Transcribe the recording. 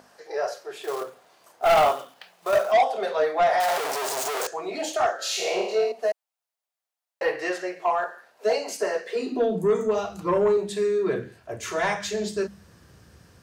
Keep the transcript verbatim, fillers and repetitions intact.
Yes, for sure. Um, but ultimately, what happens is this. When you start changing things at a Disney park, things that people grew up going to and attractions that